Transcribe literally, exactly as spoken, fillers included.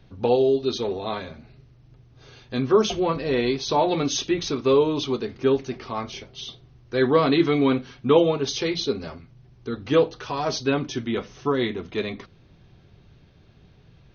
bold as a lion. In verse one a, Solomon speaks of those with a guilty conscience. They run even when no one is chasing them. Their guilt caused them to be afraid of getting caught.